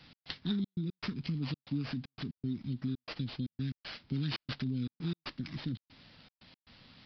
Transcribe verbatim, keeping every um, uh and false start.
Everybody different covers up with it differently and stuff like that. But that's just the way it is. But I said,